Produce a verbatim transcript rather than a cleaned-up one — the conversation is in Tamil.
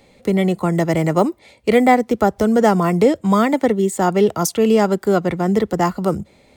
பின்னணி கொண்டவர் எனவும் இரண்டாயிரத்தி பத்தொன்பதாம் ஆண்டு மாணவர் வீசாவில் ஆஸ்திரேலியாவுக்கு அவர் வந்திருப்பதாகவும்